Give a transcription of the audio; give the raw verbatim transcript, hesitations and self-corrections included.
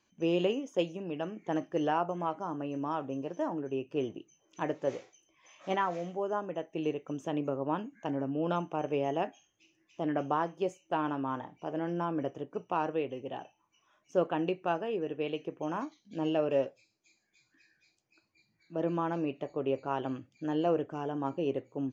வேலை செய்யும் இடம் தனக்கு லாபமாக அமையுமா அப்படிங்கிறது அவங்களுடைய கேள்வி. அடுத்தது, ஏன்னா ஒம்போதாம் இடத்தில் இருக்கும் சனி பகவான் தன்னோட மூணாம் பார்வையால் தன்னோட பாக்கியஸ்தானமான பதினொன்றாம் இடத்திற்கு பார்வையிடுகிறார். ஸோ கண்டிப்பாக இவர் வேலைக்கு போனால் நல்ல ஒரு வருமானம் ஈட்டக்கூடிய காலம், நல்ல ஒரு காலமாக இருக்கும்